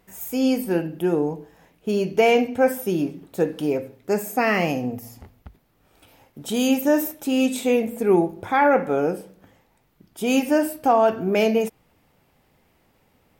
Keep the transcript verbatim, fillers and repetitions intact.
Caesar do, he then proceeded to give the signs. Jesus teaching through parables, Jesus taught many